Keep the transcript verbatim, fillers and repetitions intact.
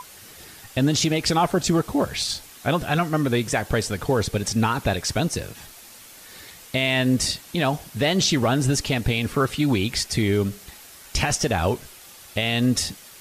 And then she makes an offer to her course. I don't I don't remember the exact price of the course, but it's not that expensive. And, you know, then she runs this campaign for a few weeks to test it out. And